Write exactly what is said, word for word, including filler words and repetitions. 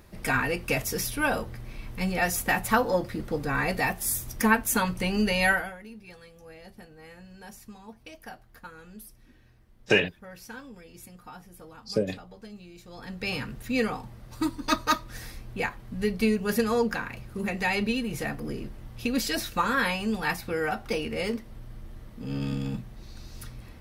God gets a stroke. And yes, that's how old people die. That's got something they are already dealing with, and then a small hiccup comes sí. for some reason, causes a lot more sí. trouble than usual, and bam, funeral. Yeah, the dude was an old guy who had diabetes, I believe. He was just fine last we were updated. Mm.